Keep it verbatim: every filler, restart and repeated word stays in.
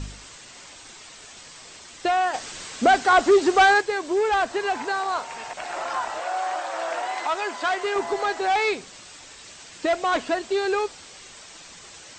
ते मैं काफी जमाने ते बूढ़ हासिल रखना वा अगर साडी हुकूमत रही ते माशरती उलूम